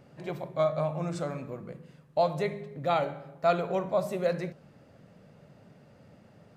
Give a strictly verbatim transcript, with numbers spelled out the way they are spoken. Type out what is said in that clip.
অনুসরণ করবে। Object girl, তাহলে ওর পসিভ অ্যাডজেক্টিভ